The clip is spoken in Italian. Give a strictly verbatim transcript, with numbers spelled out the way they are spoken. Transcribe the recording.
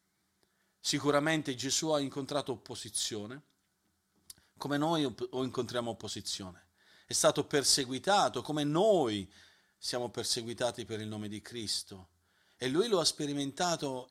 Sicuramente Gesù ha incontrato opposizione, come noi incontriamo opposizione. È stato perseguitato, come noi siamo perseguitati per il nome di Cristo. E lui lo ha sperimentato